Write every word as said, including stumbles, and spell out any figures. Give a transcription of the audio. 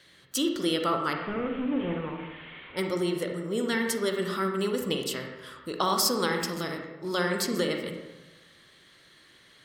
deeply about my parents and animals, and believe that when we learn to live in harmony with nature, we also learn to learn, learn to live in